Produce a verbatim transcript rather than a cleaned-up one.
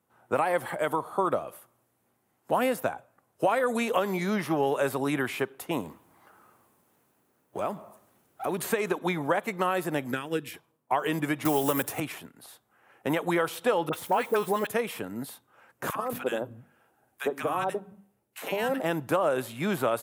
that I have ever heard of. Why is that? Why are we unusual as a leadership team? Well, I would say that we recognize and acknowledge our individual limitations, and yet we are still, despite those limitations, confident that God can and does use us